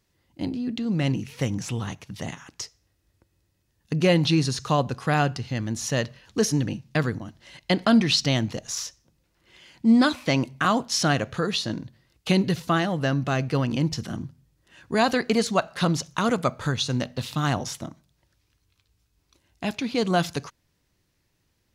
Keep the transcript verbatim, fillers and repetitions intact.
And you do many things like that." Again, Jesus called the crowd to him and said, "Listen to me, everyone, and understand this. Nothing outside a person can defile them by going into them. Rather, it is what comes out of a person that defiles them." After he had left the crowd,